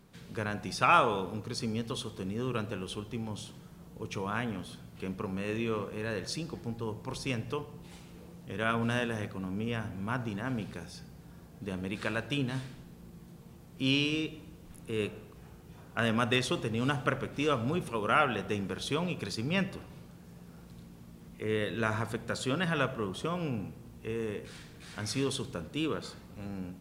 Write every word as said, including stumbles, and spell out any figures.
garantizado un crecimiento sostenido durante los últimos ocho años, que en promedio era del cinco punto dos por ciento, era una de las economías más dinámicas de América Latina y eh, además de eso tenía unas perspectivas muy favorables de inversión y crecimiento. Eh, las afectaciones a la producción eh, han sido sustantivas. En